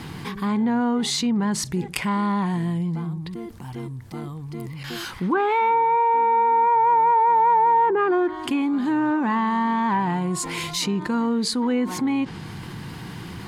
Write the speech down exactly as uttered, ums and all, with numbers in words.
I know she must be kind. When I look in her eyes, she goes with me